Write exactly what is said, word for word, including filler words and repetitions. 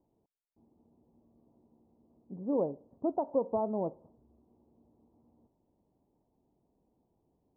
джой что такое понос